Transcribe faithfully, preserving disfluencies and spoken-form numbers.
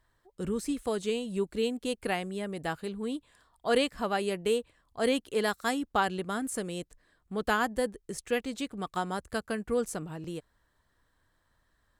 روسی فوجیں یوکرین کے کرائمیا میں داخل ہوئیں اور ایک ہوائی اڈے اور ایک علاقائی پارلیمان سمیت متعدد اسٹریٹجک مقامات کا کنٹرول سنبھال لیا۔